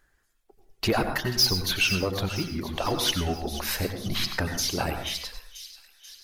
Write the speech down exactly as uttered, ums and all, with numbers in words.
Die Abgrenzung zwischen Lotterie und Auslobung fällt nicht ganz leicht.